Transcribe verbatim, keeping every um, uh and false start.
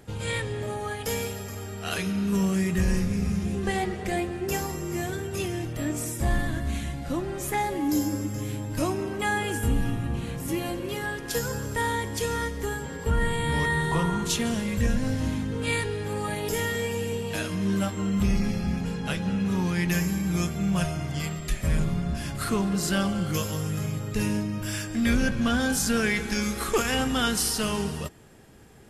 Em ngồi đây, anh ngồi đây, bên cạnh nhau ngỡ như thật xa, không dám nhìn, không nói gì, dường như chúng ta chưa từng quen. Một bầu trời đây, em ngồi đây, em lặng đi, anh ngồi đây ngước mắt nhìn theo, không dám gọi tên, nước mắt rơi từ khóe mắt sâu.